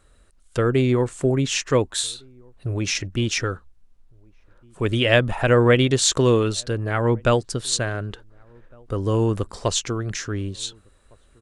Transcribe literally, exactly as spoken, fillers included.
Thirty or forty strokes, and we should beach her, for the ebb had already disclosed a narrow belt of sand below the clustering trees.